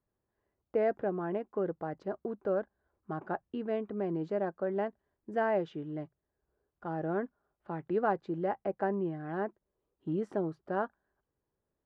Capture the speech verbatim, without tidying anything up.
ते प्रमाणें करपाचें उतर म्हाका इव्हेंट मॅनेजराकडल्यान जाय आशिल्लें, कारण फाटीं वाचिल्ल्या एका नियाळांत ही संस्था